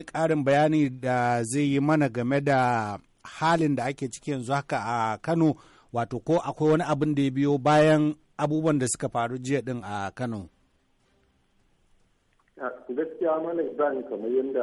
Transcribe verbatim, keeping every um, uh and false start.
ƙarin bayani da zai yi mana game da halin da ake ciki yanzu haka a Kano, wato ko akwai wani abin da ya biyo bayan abubuwan da suka faru jiya din a Kano. Gaskiya Malam Ibrahim, kamar yadda